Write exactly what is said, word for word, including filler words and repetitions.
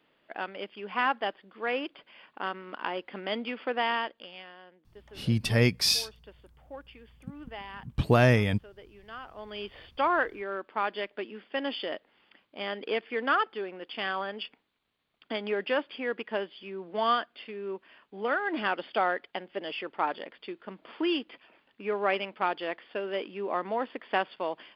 Um, if you have, that's great. Um, I commend you for that, and this is he takes course to support you through that play, and so that you not only start your project, but you finish it. And if you're not doing the challenge, and you're just here because you want to learn how to start and finish your projects, to complete your writing projects so that you are more successful,